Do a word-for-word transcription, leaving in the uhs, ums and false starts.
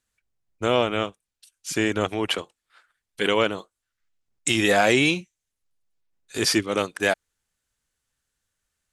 No, no. Sí, no es mucho. Pero bueno. Y de ahí, eh, sí, perdón, de